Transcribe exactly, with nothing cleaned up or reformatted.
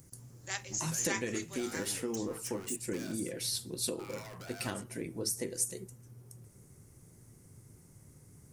After the defeaters' rule of forty-three years was over, the country was devastated.